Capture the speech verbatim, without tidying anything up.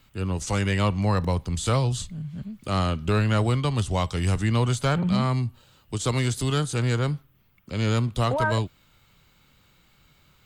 you know, finding out more about themselves mm-hmm. uh, during that window, Miz Walker. Have you noticed that mm-hmm. um, with some of your students? Any of them? Any of them talked well, about?